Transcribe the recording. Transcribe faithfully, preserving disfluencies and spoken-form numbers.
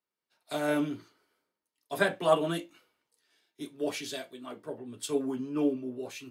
Um, I've had blood on it. It washes out with no problem at all with normal washing